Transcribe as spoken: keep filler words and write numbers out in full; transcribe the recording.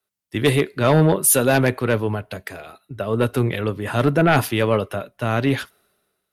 ތިބެހި ޤައުމު ސަލާމަތްކުރެވުމަށްޓަކައި ދައުލަތުން އެޅުވި ހަރުދަނާ ފިޔަވަޅުތައް ތާރީޚު